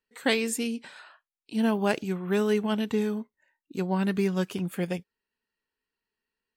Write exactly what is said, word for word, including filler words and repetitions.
crazy, you know what you really want to do? You want to be looking for the